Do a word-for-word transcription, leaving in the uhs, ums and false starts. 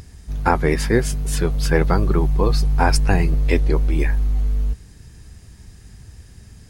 A veces se observan grupos hasta en Etiopía.